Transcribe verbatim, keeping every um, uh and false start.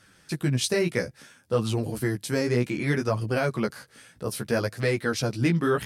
te kunnen steken. Dat is ongeveer twee weken eerder dan gebruikelijk. Dat vertellen kwekers uit Limburg